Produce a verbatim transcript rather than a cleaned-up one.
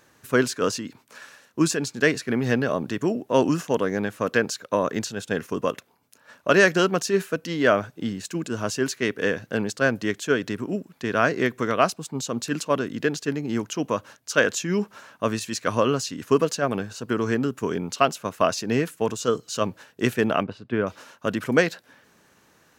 forelskede os i. Udsendelsen i dag skal nemlig handle om D B U og udfordringerne for dansk og international fodbold. Og det har jeg glædet mig til, fordi jeg i studiet har selskab af administrerende direktør i D B U. Det er dig, Erik Bøger Rasmussen, som tiltrådte i den stilling i oktober treogtyve. Og hvis vi skal holde os i fodboldtermerne, så blev du hentet på en transfer fra Genève, hvor du sad som F N-ambassadør og diplomat.